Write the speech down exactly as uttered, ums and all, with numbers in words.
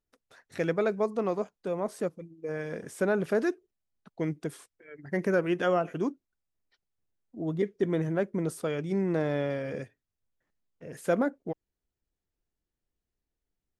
خلي بالك برضه انا رحت مصيف ال- السنه اللي فاتت. كنت في مكان كده بعيد قوي على الحدود، وجبت من هناك من الصيادين آه، سمك.